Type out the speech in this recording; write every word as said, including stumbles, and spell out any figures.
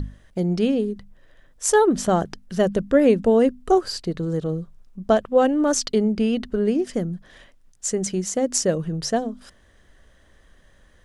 Indeed, some thought that the brave boy boasted a little, but one must indeed believe him, since he said so himself.